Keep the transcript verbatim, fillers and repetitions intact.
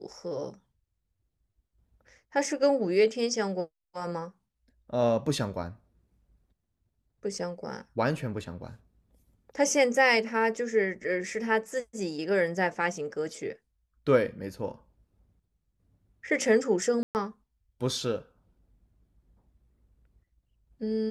和它是跟五月天相关吗？呃，不相关，不相关。完全不相关。他现在他就是呃是他自己一个人在发行歌曲，对，没错。是陈楚生吗？不是。嗯。